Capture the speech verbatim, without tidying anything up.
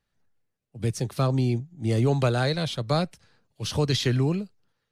או בעצם כבר מ- מהיום בלילה, שבת, ראש חודש אלול,